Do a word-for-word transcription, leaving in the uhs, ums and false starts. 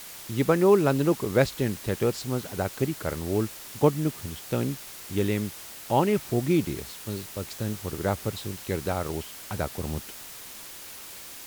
یہِ بنٛیوٚو لندنُک ویسٹ اینڈ تھیٹرَس منٛز اداکٲری کرن وول گۄڈٕنیُک ہندوستٲنۍ ییٚلہِ أمۍ آن اے فوگی ڈے یَس منٛز پٲکستٲنۍ فوٹوگرافر سُنٛد کِردار اوس ادا کوٚرمُت۔